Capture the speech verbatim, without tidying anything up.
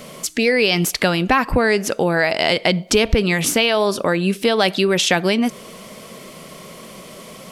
experienced going backwards or a, a dip in your sales, or you feel like you were struggling this